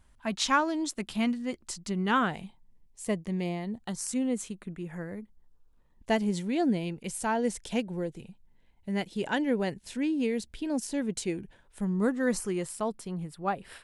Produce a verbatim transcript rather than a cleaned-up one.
"I challenge the candidate to deny," said the man as soon as he could be heard, "that his real name is Silas Kegworthy, and that he underwent three years' penal servitude for murderously assaulting his wife."